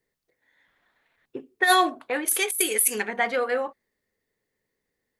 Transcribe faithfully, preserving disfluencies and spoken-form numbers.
Então, eu esqueci, assim, na verdade eu eu